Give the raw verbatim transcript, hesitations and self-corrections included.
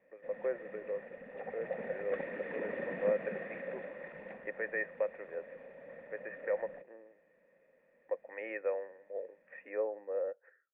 Uma coisa, dois nove e depois dez quatro vezes. Depois tens que criar uma, uma comida, um, um filme,